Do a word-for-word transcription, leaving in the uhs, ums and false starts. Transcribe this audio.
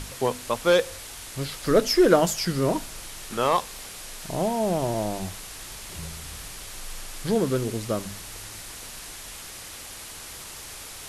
Point, parfait. Je peux la tuer là, hein, si tu veux. Hein. Non. Oh. Bonjour ma bonne grosse dame.